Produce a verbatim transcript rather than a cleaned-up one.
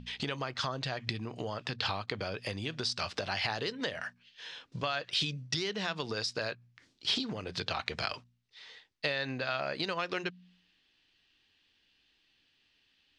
you know, my contact didn't want to talk about any of the stuff that I had in there. But he did have a list that he wanted to talk about. And, uh, you know, I learned to